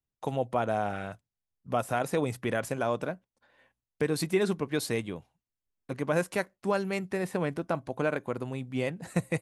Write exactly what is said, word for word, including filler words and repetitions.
como para basarse o inspirarse en la otra, pero sí tiene su propio sello. Lo que pasa es que actualmente en ese momento tampoco la recuerdo muy bien,